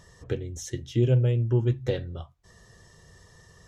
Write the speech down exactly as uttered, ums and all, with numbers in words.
per ins segiramein buca vetemma.